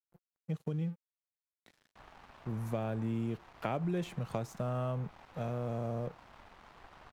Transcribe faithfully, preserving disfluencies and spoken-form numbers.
میخونیم. ولی قبلش میخواستم